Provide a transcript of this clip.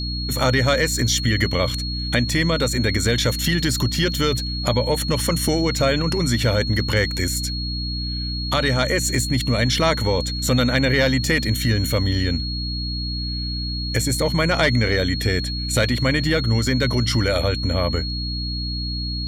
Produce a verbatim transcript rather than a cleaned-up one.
A D H S ins Spiel gebracht. Ein Thema, das in der Gesellschaft viel diskutiert wird, aber oft noch von Vorurteilen und Unsicherheiten geprägt ist. A D H S ist nicht nur ein Schlagwort, sondern eine Realität in vielen Familien. Es ist auch meine eigene Realität, seit ich meine Diagnose in der Grundschule erhalten habe.